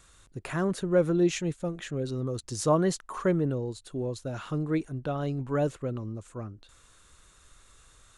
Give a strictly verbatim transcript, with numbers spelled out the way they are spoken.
The counter-revolutionary functionaries are the most dishonest criminals towards their hungry and dying brethren on the front.